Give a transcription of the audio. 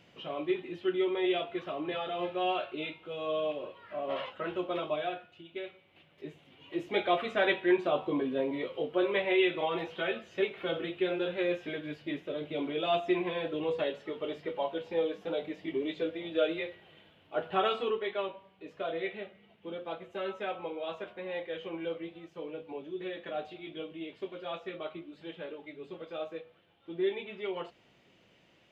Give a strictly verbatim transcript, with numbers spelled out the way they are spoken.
खुशामदीद। इस वीडियो में ये आपके सामने आ रहा होगा एक फ्रंट ओपन अबाया, ठीक है। इस इसमें काफ़ी सारे प्रिंट्स आपको मिल जाएंगे। ओपन में है ये गाउन स्टाइल, सिल्क फैब्रिक के अंदर है। स्लीव्स इसकी इस तरह की अम्ब्रेला आसिन है, दोनों साइड्स के ऊपर इसके पॉकेट्स हैं और इस तरह की इसकी डोरी चलती हुई जा रही है। अट्ठारह सौ रुपये का इसका रेट है। पूरे पाकिस्तान से आप मंगवा सकते हैं, कैश ऑन डिलीवरी की सहूलत मौजूद है। कराची की डिलीवरी एक सौ पचास है, बाकी दूसरे शहरों की दो सौ पचास है। तो देर नहीं कीजिए, व्हाट्सएप